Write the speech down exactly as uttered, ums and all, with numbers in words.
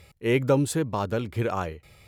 ایک دم سے بادل گھِر آئے۔